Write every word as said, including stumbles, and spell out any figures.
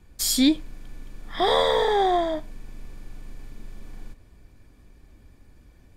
Si. Oh,